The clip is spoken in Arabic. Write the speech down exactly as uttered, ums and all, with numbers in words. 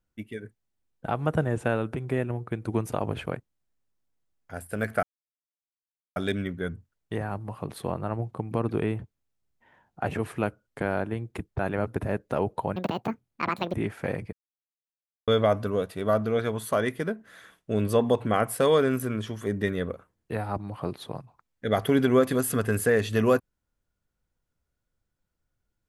دي كده. عامة هي سهلة، البنج هي اللي ممكن تكون صعبة شوية. هستناك تعلمني بجد. يا عم خلصان، انا ممكن برضو ايه اشوف لك آه، لينك التعليمات بتاعتها او القوانين بتاعتها، ابعت لك دي كفاية كده. ابعت دلوقتي، ابعت دلوقتي ابص عليه كده، ونظبط ميعاد سوا ننزل نشوف ايه الدنيا بقى. يا عم خلصان. ابعتولي دلوقتي بس ما تنساش دلوقتي.